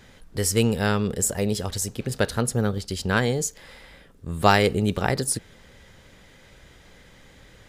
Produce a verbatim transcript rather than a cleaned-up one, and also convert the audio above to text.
Deswegen ähm, ist eigentlich auch das Ergebnis bei Transmännern richtig nice, weil in die Breite zu